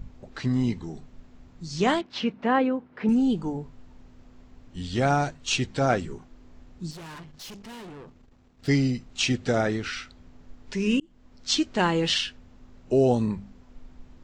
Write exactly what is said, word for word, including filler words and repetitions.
Книгу. Я читаю книгу. Я читаю. Я читаю. Ты читаешь. Ты читаешь. Он